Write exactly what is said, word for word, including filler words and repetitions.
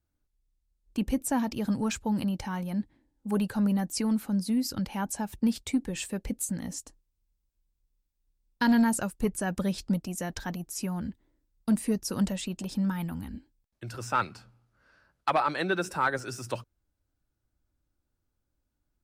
Die Pizza hat ihren Ursprung in Italien, wo die Kombination von süß und herzhaft nicht typisch für Pizzen ist. Ananas auf Pizza bricht mit dieser Tradition und führt zu unterschiedlichen Meinungen. Interessant. Aber am Ende des Tages ist es doch